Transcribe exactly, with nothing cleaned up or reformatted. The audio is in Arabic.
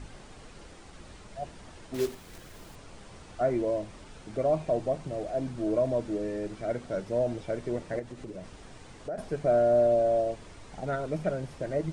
ايوه، جراحة وبطنة وقلب ورمد ومش عارف عظام مش عارف ايه والحاجات دي كلها. بس ف انا مثلا السنة دي